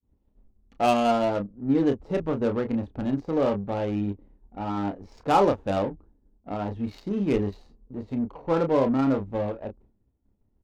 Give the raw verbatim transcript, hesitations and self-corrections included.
uh, near the tip of the Reykjanes Peninsula by uh, Skálafell. Uh, as we see here, this this incredible amount of uh,